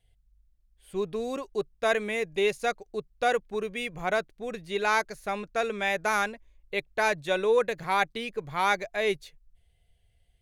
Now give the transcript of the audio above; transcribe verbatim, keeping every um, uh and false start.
सुदूर उत्तरमे देशक उत्तर पूर्वी भरतपुर जिलाक समतल मैदान एकटा जलोढ़ घाटीक भाग अछि।